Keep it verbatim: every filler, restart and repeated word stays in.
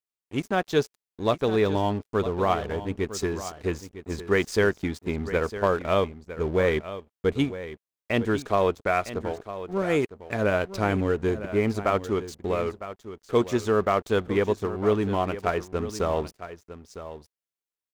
He's not just luckily along for the ride. I think it's his his his great Syracuse teams that are part of the wave. But he enters college basketball right at a time where the, the game's about to explode. Coaches are about to be able to really monetize themselves.